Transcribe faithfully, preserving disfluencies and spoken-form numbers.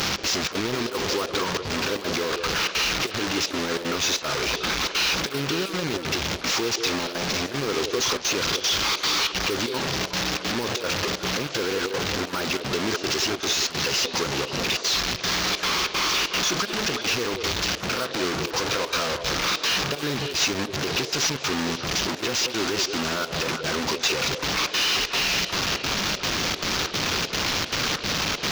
Si el número cuatro en Re mayor es del diecinueve no se sabe, pero indudablemente fue estrenada en uno de los dos conciertos que dio Mozart en febrero y mayo de mil setecientos sesenta y cinco en Londres. Su carácter ligero, rápido y poco trabajado da la impresión de que esta sinfonía hubiera sido destinada a terminar un concierto.